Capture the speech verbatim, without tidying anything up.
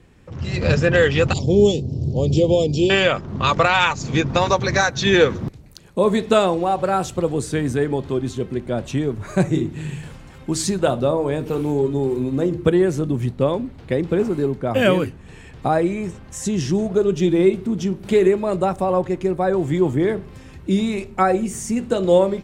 Aqui, essa energia tá ruim. Bom dia, bom dia. Um abraço, Vitão do aplicativo. Ô Vitão, um abraço para vocês aí, motoristas de aplicativo. O cidadão entra no, no, na empresa do Vitão, que é a empresa dele, o carro é, dele. Oi. Aí se julga no direito de querer mandar falar o que, é que ele vai ouvir ou ver. E aí cita nome